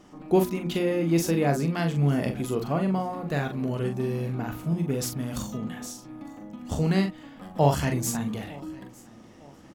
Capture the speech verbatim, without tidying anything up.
گفتیم که یه سری از این مجموعه اپیزودهای ما در مورد مفهومی به اسم خونه است. خونه آخرین سنگره.